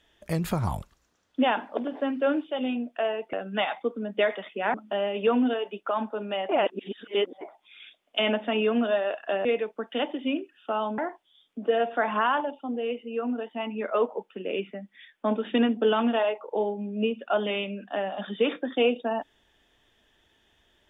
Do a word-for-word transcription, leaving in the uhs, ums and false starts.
en verhaal. Ja, op de tentoonstelling uh, nou ja, tot en met dertig jaar. Uh, jongeren die kampen met ja, en het zijn jongeren uh, weer door portretten zien van. De verhalen van deze jongeren zijn hier ook op te lezen. Want we vinden het belangrijk om niet alleen uh, een gezicht te geven.